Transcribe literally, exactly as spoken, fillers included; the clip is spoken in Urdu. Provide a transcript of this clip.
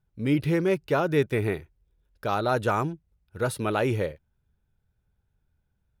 میٹھے میں کیا دیتے ہیں؟ کالا جام، رس ملائی ہے۔